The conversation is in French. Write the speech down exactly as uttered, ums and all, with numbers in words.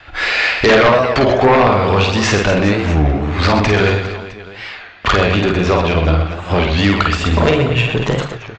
Et alors, pourquoi, Rochdy, cette année, vous vous enterrez? Préavis de désordre urbain, Rochdy ou Christine? Oui, je peux peut-être.